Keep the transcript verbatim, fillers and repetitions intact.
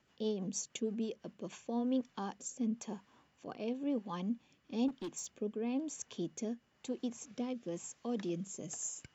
aims to be a performing arts centre for everyone, and its programmes cater to its diverse audiences.